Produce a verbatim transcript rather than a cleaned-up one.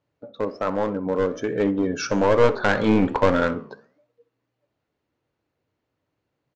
تا زمان مراجعه شما را تعیین کنند.